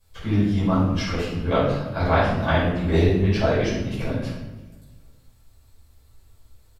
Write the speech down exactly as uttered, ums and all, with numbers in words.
jemanden sprechen hört, erreichen einen die Wellen mit Schallgeschwindigkeit.